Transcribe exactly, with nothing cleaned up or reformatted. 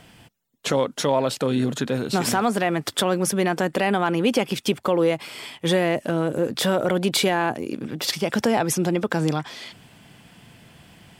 Čo, čo ale stojí určite... No samozrejme, človek musí byť na to aj trénovaný. Viete, aký vtip koluje, že čo rodičia... Čakajte, ako to je, aby som to nepokazila?